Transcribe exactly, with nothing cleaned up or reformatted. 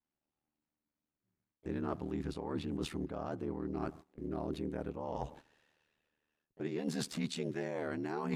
They did not believe his origin was from God. They were not acknowledging that at all. But he ends his teaching there, and now he